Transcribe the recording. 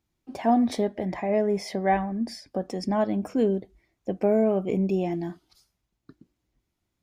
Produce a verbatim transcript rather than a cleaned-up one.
The township entirely surrounds, but does not include, the borough of Indiana.